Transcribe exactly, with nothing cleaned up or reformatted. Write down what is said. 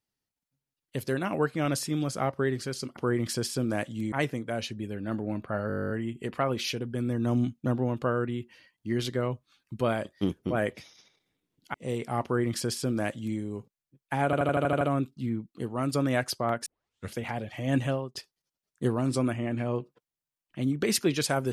if they're not working on a seamless operating system, operating system that you, I think that should be their number one priority. It probably should have been their num- number one priority years ago, but mm-hmm. like a operating system that you add on, you, it runs on the Xbox. If they had it handheld, it runs on the handheld, and you basically just have this